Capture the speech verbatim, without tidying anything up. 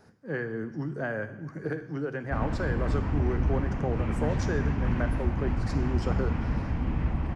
øh, ud, af, øh, ud af den her aftale, og så kunne korneksporterne fortsætte, men man fra ukrainsk side så havde